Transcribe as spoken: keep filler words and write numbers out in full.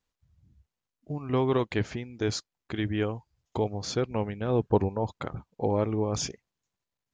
Un logro que Finn describió como ser nominado por un Oscar o algo así.